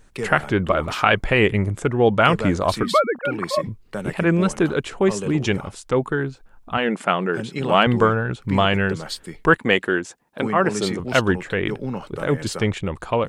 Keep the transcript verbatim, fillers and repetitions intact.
Attracted by the high pay and considerable bounties offered by the gun club, he had enlisted a choice legion of stokers, iron founders, lime burners, miners, brickmakers, and artisans of every trade, without distinction of color.